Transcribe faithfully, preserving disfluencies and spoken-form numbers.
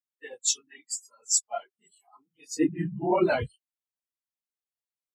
der zunächst als weiblich angesehene Moorleichen